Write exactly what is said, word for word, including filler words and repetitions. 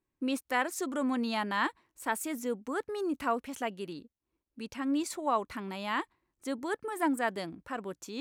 Mister सुब्रमनियानआ सासे जोबोद मिनिथाव फेस्लागिरि। बिथांनि श'आव थांनाया जोबोद मोजां जादों, पार्बथि।